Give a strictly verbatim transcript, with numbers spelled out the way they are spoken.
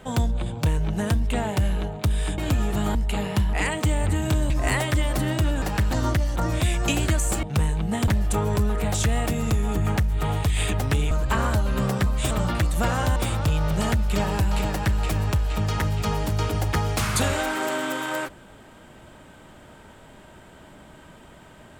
Mennem kell, nyilván kell. Egyedül, egyedül, így a szív mennem túl keserű. Még állok, akit vár, hinnem kell. Több